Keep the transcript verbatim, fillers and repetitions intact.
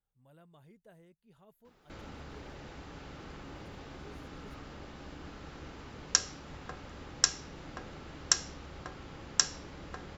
मला माहीत आहे की हा फोन अचानक